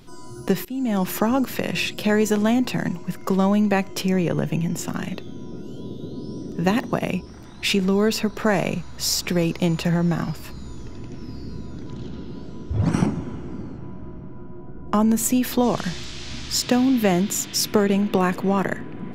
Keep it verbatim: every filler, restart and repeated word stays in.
The female frogfish carries a lantern with glowing bacteria living inside. That way, she lures her prey straight into her mouth. On the sea floor, stone vents spurting black water